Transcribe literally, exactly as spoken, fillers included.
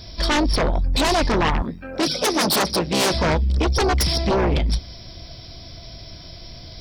Console, panic alarm. This isn't just a vehicle, it's an experience.